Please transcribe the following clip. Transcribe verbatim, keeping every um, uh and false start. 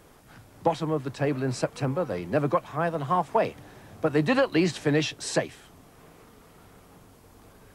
Bottom of the table in September, they never got higher than halfway, but they did at least finish safe.